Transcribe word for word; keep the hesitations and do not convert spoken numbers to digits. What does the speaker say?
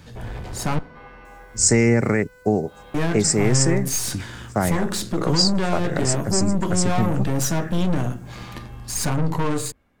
C R O S S Volksbegründer der Unruhe der Sabiner, Sancus